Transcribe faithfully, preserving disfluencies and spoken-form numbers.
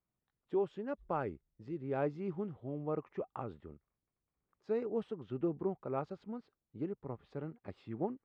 ژےٚ اوسُے نا پے زِ ریاضی ہُند ہوم ؤرک چھُ از دِیُن؟ ژٕ ہے اوسکھ زٕ دۄہ برونہہ کلاسس منز ییلہِ پروفیسرن اسی ووٚن۔